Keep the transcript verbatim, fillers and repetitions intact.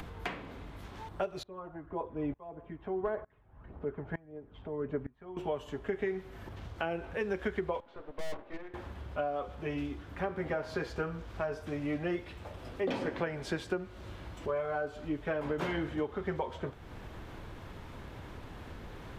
At the side we've got the barbecue tool rack for convenient storage of your tools whilst you're cooking, and in the cooking box of the barbecue uh, the camping gas system has the unique InstaClean system, whereas you can remove your cooking box